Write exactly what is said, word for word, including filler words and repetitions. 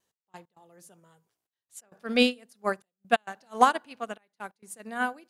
five dollars a month. So for me, it's worth it. But a lot of people that I talked to said, no, we